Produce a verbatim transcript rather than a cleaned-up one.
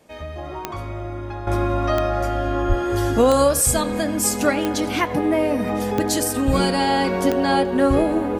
Oh, something strange had happened there, but just what I did not know